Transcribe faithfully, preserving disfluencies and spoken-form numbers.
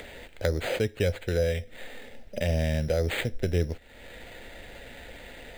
I was sick yesterday, and I was sick the day before.